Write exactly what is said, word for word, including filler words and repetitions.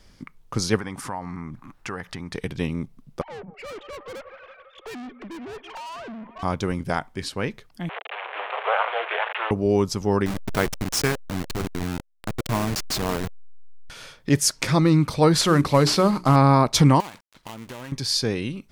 because it's everything from directing to editing. Uh, doing that this week. Okay. Awards have already been set and advertised, so it's coming closer and closer. Uh, tonight, I'm going to see